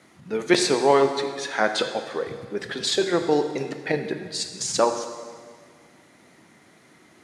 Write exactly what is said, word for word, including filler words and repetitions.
The viceroyalties had to operate with considerable independence and self